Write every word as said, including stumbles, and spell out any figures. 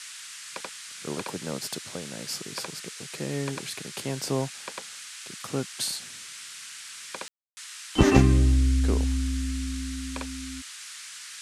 the liquid notes to play nicely. So let's get okay, we're just gonna cancel, get clips. Cool.